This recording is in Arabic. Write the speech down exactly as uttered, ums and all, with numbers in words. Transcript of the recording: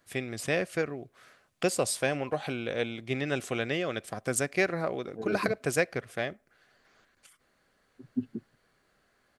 فين مسافر وقصص، فاهم؟ ونروح ال- الجنينة الفلانية وندفع تذاكرها وكل حاجة بتذاكر، فاهم؟